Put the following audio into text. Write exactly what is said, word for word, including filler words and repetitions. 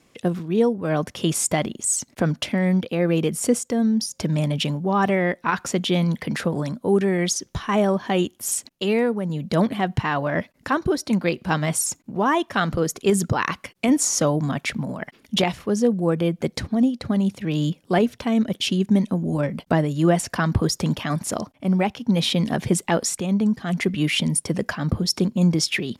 of real-world case studies, from turned aerated systems to managing water, oxygen, controlling odors, pile heights, air when you don't have power, composting great pumice, why compost is black, and so much more. Jeff was awarded the twenty twenty-three Lifetime Achievement Award by the U S Composting Council in recognition of his outstanding contributions to the composting industry